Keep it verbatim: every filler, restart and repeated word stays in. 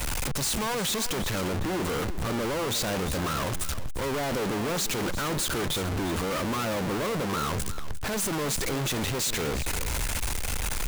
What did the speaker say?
The smaller sister town of Beaver, on the lower side of the mouth, or rather the western outskirts of Beaver a mile below the mouth, has the most ancient history.